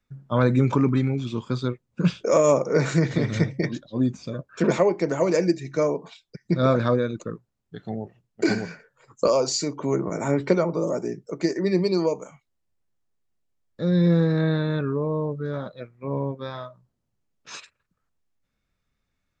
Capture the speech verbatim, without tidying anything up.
عمل الجيم كله بري موفز وخسر. اه. عبيط الصراحه. كان بيحاول كان بيحاول يقلد هيكاو. اه بيحاول يقلل كارو. بيكامور بيكامور. اه سو كول. هنتكلم عن الموضوع ده بعدين. اوكي مين مين الرابع؟ آه، الرابع الرابع